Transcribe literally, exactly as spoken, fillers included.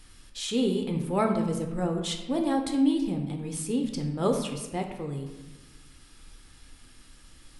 She, informed of his approach, went out to meet him and received him most respectfully.